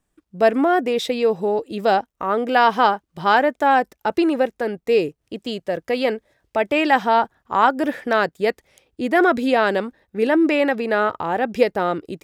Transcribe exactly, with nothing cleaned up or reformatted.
Burma देशयोः इव आङ्ग्लाः भारतात् अपि निवर्तन्ते इति तर्कयन्, पटेलः आगृह्णात् यत् इदमभियानं विलम्बेन विना आरभ्यताम् इति।